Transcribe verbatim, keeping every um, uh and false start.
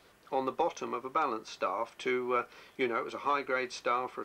on the bottom of a balance staff to, uh, you know, it was a high grade staff for